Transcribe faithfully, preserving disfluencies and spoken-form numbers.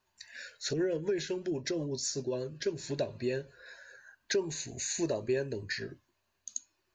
曾任卫生部政务次官、政府党编、政府副党编等职。